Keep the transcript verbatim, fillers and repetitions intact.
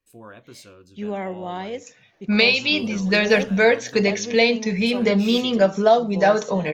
four episodes. You are wise. Maybe these desert birds could explain to him the meaning of love without ownership.